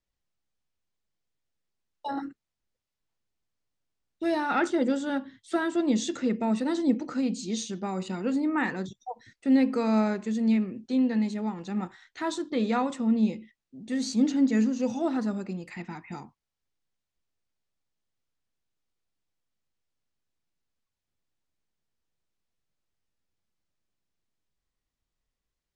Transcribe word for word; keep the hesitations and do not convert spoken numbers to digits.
对呀，而且就是虽然说你是可以报销，但是你不可以及时报销。就是你买了之后，就那个就是你订的那些网站嘛，它是得要求你就是行程结束之后，它才会给你开发票。